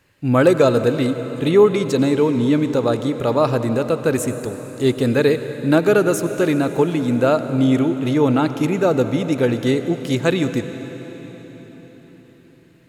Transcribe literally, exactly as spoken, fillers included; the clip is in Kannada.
ಮಳೆಗಾಲದಲ್ಲಿ ರಿಯೋ ಡಿ ಜನೈರೊ ನಿಯಮಿತವಾಗಿ ಪ್ರವಾಹದಿಂದ ತತ್ತರಿಸಿತ್ತು, ಏಕೆಂದರೆ ನಗರದ ಸುತ್ತಲಿನ ಕೊಲ್ಲಿಯಿಂದ ನೀರು ರಿಯೋನ ಕಿರಿದಾದ ಬೀದಿಗಳಿಗೆ ಉಕ್ಕಿ ಹರಿಯುತ್ತಿತ್ತು.